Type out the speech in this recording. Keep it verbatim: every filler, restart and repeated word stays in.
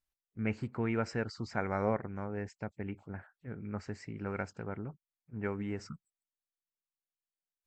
México iba a ser su salvador, ¿no? De esta película. Eh, No sé si lograste verlo. Yo vi eso.